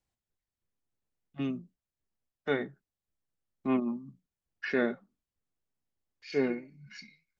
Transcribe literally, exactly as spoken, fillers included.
嗯，对，嗯，是是是，